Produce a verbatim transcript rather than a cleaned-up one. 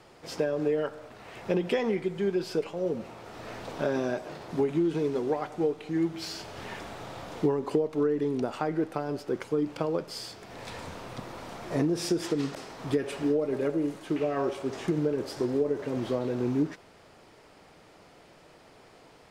It's down there. And again, you could do this at home. Uh, we're using the Rockwell cubes. We're incorporating the Hydrotons, the clay pellets. And this system gets watered every two hours for two minutes. The water comes on and the nutrients.